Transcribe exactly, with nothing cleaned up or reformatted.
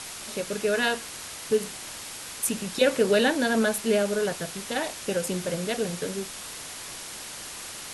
Porque ahora, pues, si quiero que huelan, nada más le abro la tapita, pero sin prenderla. Entonces,